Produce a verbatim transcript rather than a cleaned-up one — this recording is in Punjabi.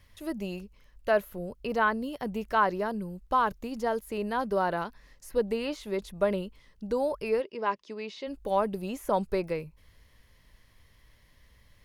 ਵਿਸ਼ਵ ਦੀ ਤਰਫ਼ੋਂ ਇਰਾਨੀ ਅਧਿਕਾਰੀਆਂ ਨੂੰ ਭਾਰਤੀ ਜਲ ਸੈਨਾ ਦੁਆਰਾ ਸਵਦੇਸ਼ ਵਿੱਚ ਬਣੇ ਦੋ ਏਅਰ ਇਵੈਕੂਏਸ਼ਨ ਪੌਡ ਵੀ ਸੌਂਪੇ ਗਏ।